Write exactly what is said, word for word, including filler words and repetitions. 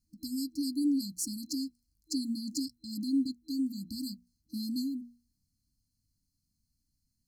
तळ्यात लागून लाक्षाराच्या चेन्नईच्या आदम बिक्टम वाठारात हे नाव